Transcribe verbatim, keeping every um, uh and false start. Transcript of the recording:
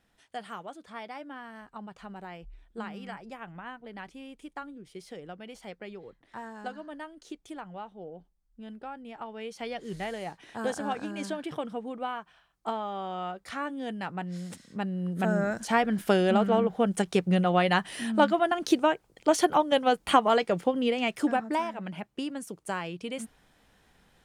แต่ถามว่าสุดท้ายได้มาเอามาทำอะไรหลายหลายอย่างมากเลยนะที่ที่ตั้งอยู่เฉยๆเราไม่ได้ใช้ประโยชน์แล้วก็มานั่งคิดทีหลังว่าโหเงินก้อนนี้เอาไว้ใช้อย่างอื่นได้เลยอ่ะโดยเฉพาะยิ่งในช่วงที่คนเขาพูดว่าเอ่อค่าเงินอ่ะมันมันมันใช่มันเฟ้อแล้วเราควรจะเก็บเงินเอาไว้นะเราก็มานั่งคิดว่าแล้วฉันเอาเงินมาทำอะไรกับพวกนี้ได้ไงคือแวบแรกอ่ะมันแฮปปี้มันสุขใจที่ได้